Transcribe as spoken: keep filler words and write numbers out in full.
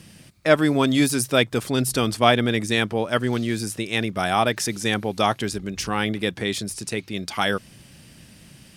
everyone uses like the Flintstones vitamin example. Everyone uses the antibiotics example. Doctors have been trying to get patients to take the entire